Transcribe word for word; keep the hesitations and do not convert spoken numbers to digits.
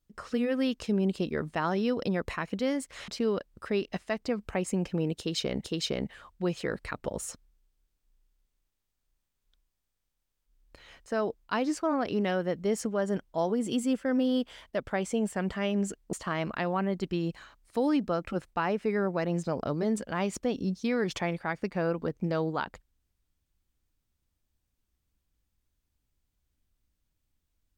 clearly communicate your value in your packages to create effective pricing communication with your couples. So I just want to let you know that this wasn't always easy for me, that pricing sometimes time I wanted to be fully booked with five-figure weddings and elopements, and I spent years trying to crack the code with no luck.